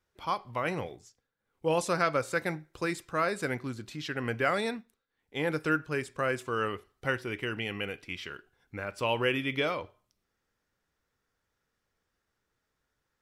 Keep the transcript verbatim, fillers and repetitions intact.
Pop Vinyls. We'll also have a second place prize that includes a t-shirt and medallion, and a third place prize for a Pirates of the Caribbean Minute t-shirt. And that's all ready to go.